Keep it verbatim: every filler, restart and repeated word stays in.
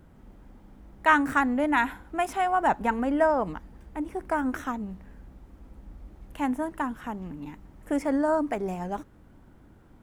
กลางคันด้วยนะไม่ใช่ว่าแบบยังไม่เริ่มอ่ะอันนี้คือกลางคันแคนเซิลกลางคันอย่างเงี้ยคือฉันเริ่มไปแล้วแล้ว